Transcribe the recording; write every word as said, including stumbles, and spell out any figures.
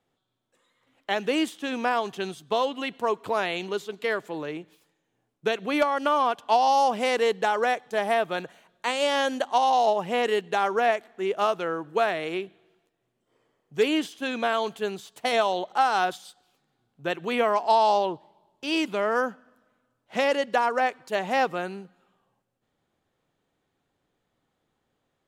And these two mountains boldly proclaim, listen carefully, that we are not all headed direct to heaven and all headed direct the other way. These two mountains tell us that we are all either headed direct to heaven